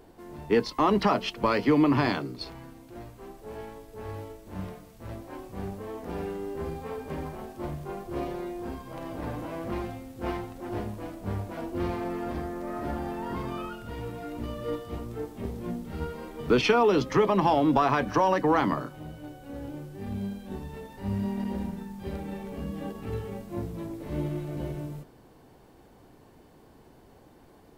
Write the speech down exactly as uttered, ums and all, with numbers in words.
It's untouched by human hands. The shell is driven home by hydraulic rammer.